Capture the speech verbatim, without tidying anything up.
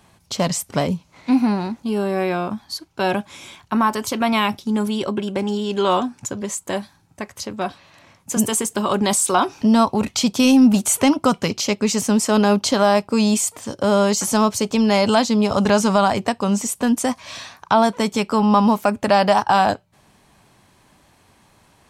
čerstvej. Mm-hmm. Jo, jo, jo, super. A máte třeba nějaký nový oblíbený jídlo, co byste tak třeba, co jste si z toho odnesla? No určitě jim víc ten kotyč, jakože jsem se ho naučila jako jíst, že jsem ho předtím nejedla, že mě odrazovala i ta konzistence, ale teď jako mám ho fakt ráda a